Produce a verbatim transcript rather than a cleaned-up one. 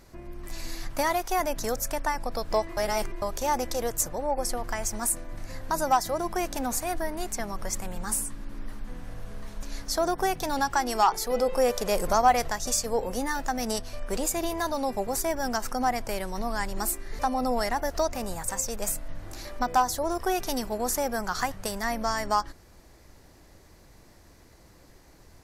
手荒れケアで気をつけたいこととエラをケアできるツボをご紹介します。まずは消毒液の成分に注目してみます。消毒液の中には消毒液で奪われた皮脂を補うためにグリセリンなどの保護成分が含まれているものがあります。そういったものを選ぶと手に優しいです。また消毒液に保護成分が入っていない場合は